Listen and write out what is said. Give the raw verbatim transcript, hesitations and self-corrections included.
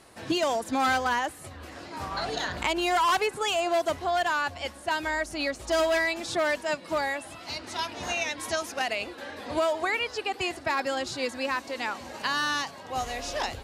heels, more or less. Oh, yeah. And you're obviously able to pull it off. It's summer, so you're still wearing shorts, of course. And shockingly, I'm still sweating. Well, where did you get these fabulous shoes? We have to know. Uh, well, they're should.